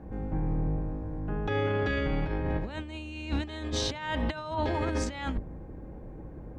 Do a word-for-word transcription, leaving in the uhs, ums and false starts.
When the evening shadows and